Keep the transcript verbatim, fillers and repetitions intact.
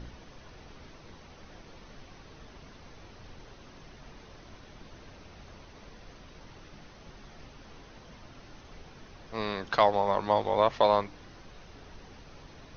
Hmm, kalmalar malmalar falan.